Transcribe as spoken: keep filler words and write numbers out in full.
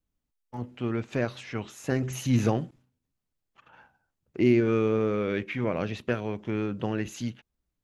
compte le faire sur cinq six ans. Et, euh, et puis voilà, j'espère que dans les six